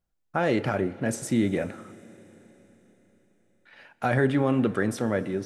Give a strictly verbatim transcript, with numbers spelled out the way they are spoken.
Hi, Toddy. Nice to see you again. I heard you wanted to brainstorm ideas